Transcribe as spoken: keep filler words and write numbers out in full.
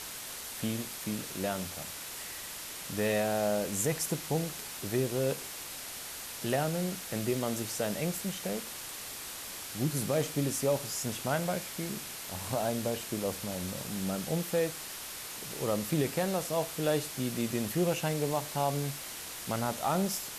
viel, viel lernen kann. Der sechste Punkt wäre Lernen, indem man sich seinen Ängsten stellt. Gutes Beispiel ist ja auch, es ist nicht mein Beispiel, aber ein Beispiel aus meinem, meinem Umfeld. Oder viele kennen das auch vielleicht, die, die den Führerschein gemacht haben. Man hat Angst